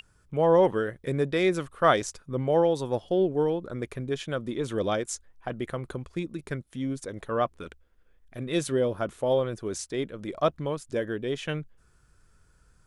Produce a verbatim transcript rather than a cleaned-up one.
Moreover, in the days of Christ, the morals of the whole world and the condition of the Israelites had become completely confused and corrupted, and Israel had fallen into a state of the utmost degradation